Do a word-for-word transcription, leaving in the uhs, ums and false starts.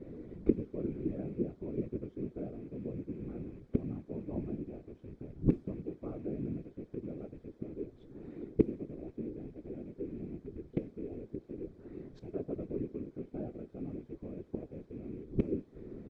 και τη χορηγία διαφορία και το συμφέρον των πολιτισμένων, των αποδόμενων για το συμφέρον, των που πάντα είναι με τις ευθύλαβα της ιστορίας. Η φωτογραφία δεν καταλαβαίνει μόνο την ψεύτη, αλλά τη σειρά. Σαν τα πάντα πολύ πολύ σωστά έπραξαν όλες οι χώρες που απέστειλαν οι ιστορίες.